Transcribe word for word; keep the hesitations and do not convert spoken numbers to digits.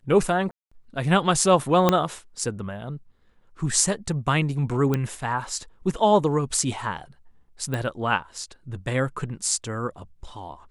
"No thanks, I can help myself well enough," said the man, who set to binding Bruin fast with all the ropes he had, so that at last the bear couldn't stir a paw.